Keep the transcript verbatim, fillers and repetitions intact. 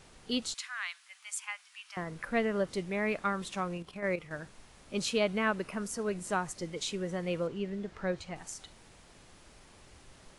Each time that this had to be done, Coretta lifted Mary Armstrong and carried her, and she had now become so exhausted that she was unable even to protest.